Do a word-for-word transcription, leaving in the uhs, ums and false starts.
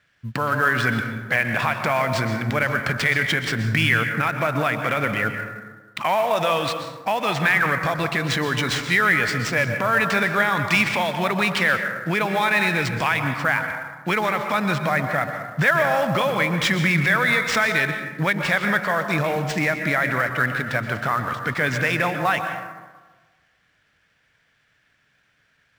burgers and, and hot dogs and whatever, potato chips and beer, not Bud Light, but other beer. All of those, all those MAGA Republicans who were just furious and said, burn it to the ground, default, what do we care? We don't want any of this Biden crap. We don't want to fund this Biden crap. They're all going to be very excited when Kevin McCarthy holds the F B I director in contempt of Congress, because they don't like